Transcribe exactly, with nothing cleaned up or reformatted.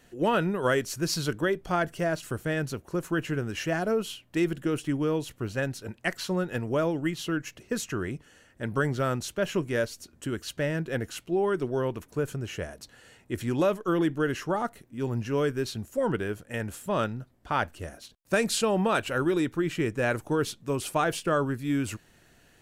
One writes, "This is a great podcast for fans of Cliff Richard and the Shadows. David Ghosty Wills presents an excellent and well-researched history and brings on special guests to expand and explore the world of Cliff and the Shads. If you love early British rock, you'll enjoy this informative and fun podcast." Thanks so much. I really appreciate that. Of course, those five-star reviews